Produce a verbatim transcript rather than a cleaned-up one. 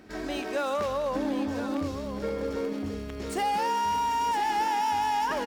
me go.